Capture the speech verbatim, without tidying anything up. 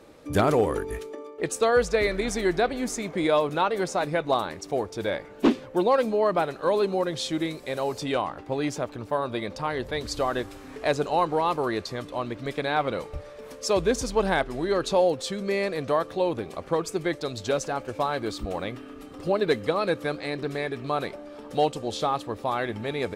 dot org. It's Thursday, and these are your W C P O Nodding Your Side headlines for today. We're learning more about an early morning shooting in O T R. Police have confirmed the entire thing started as an armed robbery attempt on McMicken Avenue. So this is what happened. We are told two men in dark clothing approached the victims just after five this morning, pointed a gun at them, and demanded money. Multiple shots were fired, and many of